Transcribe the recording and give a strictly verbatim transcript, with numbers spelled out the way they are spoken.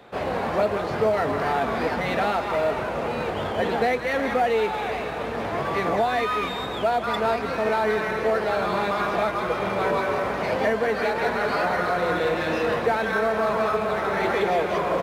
Weathered the storm. Uh, it paid off. Uh, I just thank everybody in Hawaii for welcoming us and coming out here and supporting our Monster Trucks and the Everybody's got their heart and money in it. John Borma, great show.